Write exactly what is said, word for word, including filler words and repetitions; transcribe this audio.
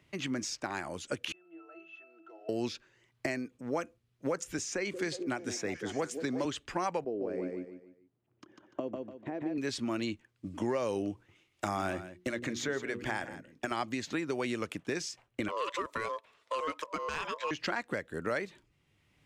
management styles, accumulation goals, and what what's the safest, not the safest, what's the most probable way of having this money grow uh, in a conservative pattern? And obviously, the way you look at this, in a manager's track record, right?